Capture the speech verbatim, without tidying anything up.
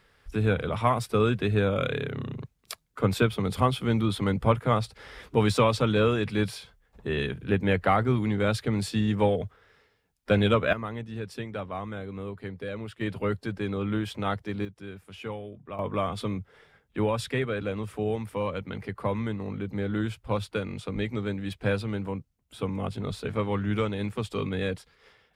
det her, eller har stadig det her øh, koncept som en transfervindue, som en podcast, hvor vi så også har lavet et lidt, øh, lidt mere gakket univers, kan man sige, hvor der netop er mange af de her ting, der er varemærket med, okay, det er måske et rygte, det er noget løs snak, det er lidt øh, for sjov, bla bla, som jo også skaber et eller andet forum for, at man kan komme med nogle lidt mere løse påstande, som ikke nødvendigvis passer, men hvor, som Martin også sagde før, hvor lytterne er indforstået med, at